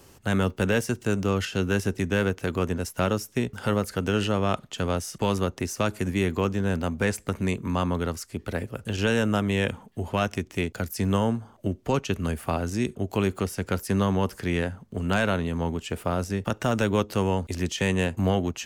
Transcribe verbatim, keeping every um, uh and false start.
Naime, od pedesete do šezdeset devete godine starosti Hrvatska država će vas pozvati svake dvije godine na besplatni mamografski pregled. Želja nam je uhvatiti karcinom u početnoj fazi. Ukoliko se karcinom otkrije u najranijoj mogućoj fazi, pa tada je gotovo izlječenje moguće.